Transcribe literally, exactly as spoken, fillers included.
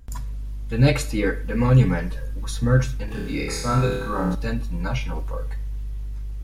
The next year, the monument was merged into the expanded Grand Teton National Park.